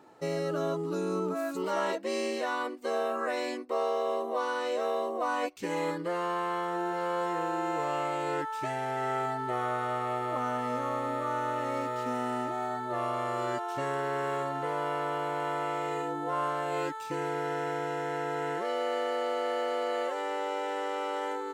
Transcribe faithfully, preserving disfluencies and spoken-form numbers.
Little bluebirds fly beyond the rainbow. Why, oh, why can't I? Why can't I? Why, oh, why can't I? Why can't I? Why can't I?